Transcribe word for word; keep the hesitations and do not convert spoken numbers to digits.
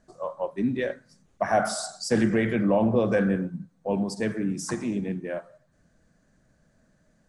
of India, perhaps celebrated longer than in almost every city in India.